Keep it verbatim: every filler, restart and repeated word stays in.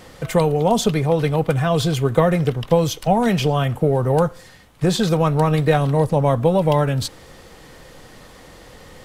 Metro will also be holding open houses regarding the proposed Orange Line corridor. This is the one running down North Lamar Boulevard and